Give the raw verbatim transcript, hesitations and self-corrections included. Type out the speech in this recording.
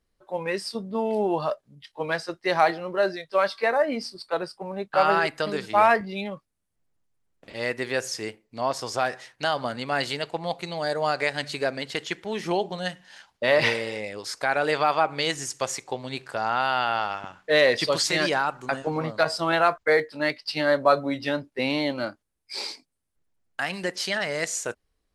começo do... Começa a ter rádio no Brasil. Então acho que era isso. Os caras se comunicavam ah, então devia. Radinho. É, devia ser. Nossa, os... Não, mano, imagina como que não era uma guerra antigamente. É tipo um jogo, né? É. É os caras levavam meses pra se comunicar. É, tipo seriado, a, né? A comunicação mano? Era perto, né? Que tinha bagulho de antena. Ainda tinha essa.